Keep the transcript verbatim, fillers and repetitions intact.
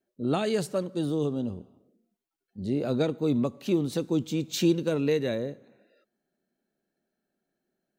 لا یستنقذوہ منہ، جی اگر کوئی مکھی ان سے کوئی چیز چھین کر لے جائے